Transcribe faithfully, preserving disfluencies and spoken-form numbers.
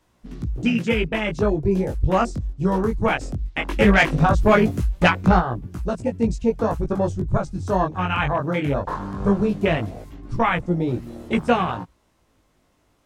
D J Bad Joe will be here, plus your requests at interactive house party dot com. Let's get things kicked off with the most requested song on iHeartRadio. The Weeknd, Cry For Me. It's on.